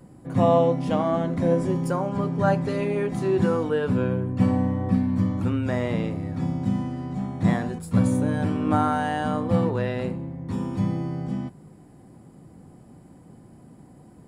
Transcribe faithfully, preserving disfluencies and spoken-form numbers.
Call John, cause it don't look like they're here to deliver the mail, and it's less than a mile away.